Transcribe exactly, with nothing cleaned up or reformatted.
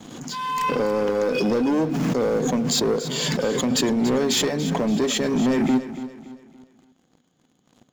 Uh, the loop uh, cont uh, continuation condition may be